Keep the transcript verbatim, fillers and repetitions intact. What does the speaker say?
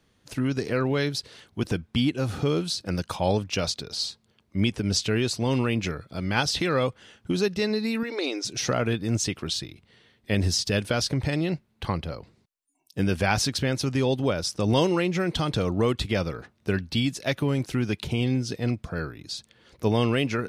through the airwaves with the beat of hooves and the call of justice. Meet the mysterious Lone Ranger, a masked hero whose identity remains shrouded in secrecy, and his steadfast companion, Tonto. In the vast expanse of the Old West, the Lone Ranger and Tonto rode together, their deeds echoing through the canes and prairies. The Lone Ranger,